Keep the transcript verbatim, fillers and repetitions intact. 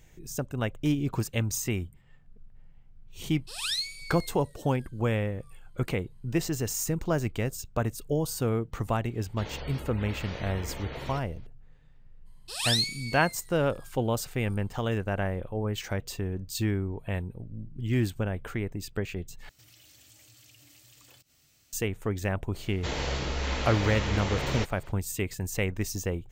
something like E equals M C. He got to a point where, okay, this is as simple as it gets, but it's also providing as much information as required. And that's the philosophy and mentality that I always try to do and use when I create these spreadsheets. Say, for example, here, I read number of twenty-five point six and say this is a